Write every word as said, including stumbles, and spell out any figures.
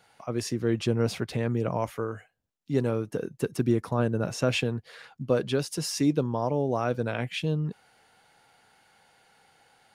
obviously very generous for Tammy to offer, you know, to, to, to be a client in that session, but just to see the model live in action